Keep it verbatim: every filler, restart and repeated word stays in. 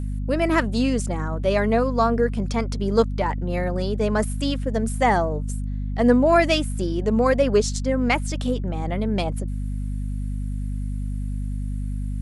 Women have views now. They are no longer content to be looked at merely. They must see for themselves. And the more they see, the more they wish to domesticate man and emancipate